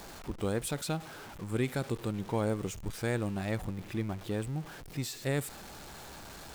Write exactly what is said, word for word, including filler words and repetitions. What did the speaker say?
που το έψαξα, βρήκα το τονικό εύρος που θέλω να έχουν οι κλίμακές μου, τις F